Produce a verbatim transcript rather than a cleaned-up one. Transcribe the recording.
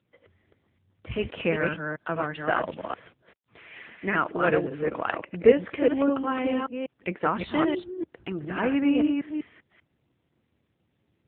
take care of ourselves. Now, what does this look like? This could look like exhaustion, anxiety,